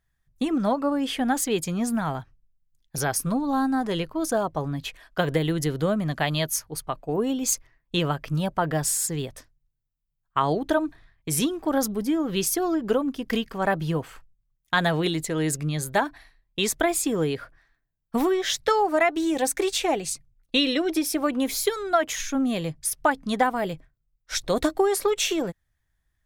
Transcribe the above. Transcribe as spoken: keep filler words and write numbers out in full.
И многого еще на свете не знала. Заснула она далеко за полночь, когда люди в доме, наконец, успокоились, и в окне погас свет. А утром Зиньку разбудил веселый громкий крик воробьев. Она вылетела из гнезда и спросила их: «Вы что, воробьи, раскричались? И люди сегодня всю ночь шумели, спать не давали. Что такое случилось?»